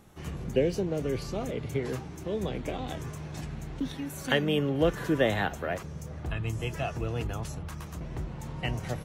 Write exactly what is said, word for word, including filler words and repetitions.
There's another side here. Oh my God. Houston. I mean, look who they have, right? I mean, they've got Willie Nelson and